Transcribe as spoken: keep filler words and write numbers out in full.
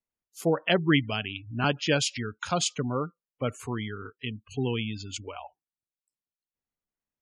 for everybody, not just your customer, but for your employees as well.